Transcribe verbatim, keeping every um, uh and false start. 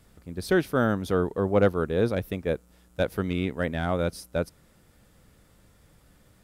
looking to search firms or, or whatever it is. I think that, that for me right now, that's, that's